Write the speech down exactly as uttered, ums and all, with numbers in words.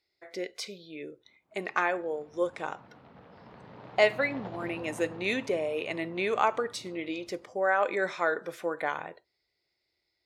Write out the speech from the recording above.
it to you, and I will look up. Every morning is a new day and a new opportunity to pour out your heart before God.